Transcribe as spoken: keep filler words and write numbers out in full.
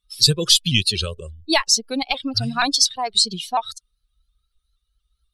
Ze hebben ook spiertjes al dan? Ja, ze kunnen echt met hun handjes grijpen ze die vacht.